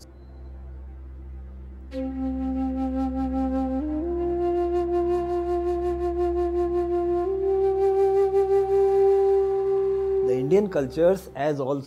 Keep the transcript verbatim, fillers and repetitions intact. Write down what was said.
The Indian cultures as also